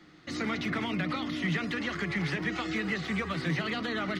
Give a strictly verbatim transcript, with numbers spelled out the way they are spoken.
C'est moi qui commande, d'accord? Je viens de te dire que tu ne faisais plus partie des studios parce que j'ai regardé la voiture.